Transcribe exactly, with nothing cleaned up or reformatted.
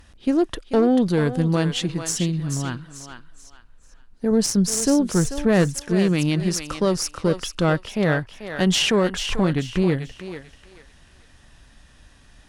He looked older than when she had seen him last. There were some silver threads gleaming in his close-clipped dark hair and short, pointed beard.